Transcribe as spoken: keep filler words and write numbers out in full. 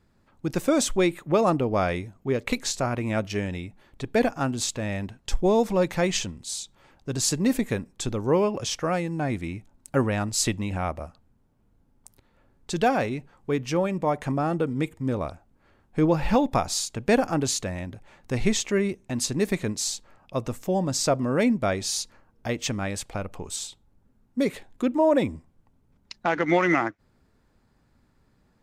With the first week well underway, we are kick-starting our journey to better understand twelve locations that are significant to the Royal Australian Navy around Sydney Harbour. Today, we're joined by Commander Mick Miller, who will help us to better understand the history and significance of the former submarine base H M A S Platypus. Mick, good morning. Uh, good morning, Mark.